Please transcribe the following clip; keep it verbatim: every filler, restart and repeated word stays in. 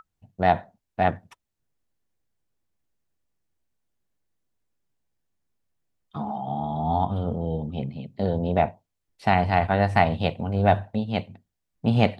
แบบแบบอ๋อเออเออเห็นเห็นเออมีแบบใช่ใช่เขาจะใส่เห็ดบางทีแบบมีเห็ดมีเห็ด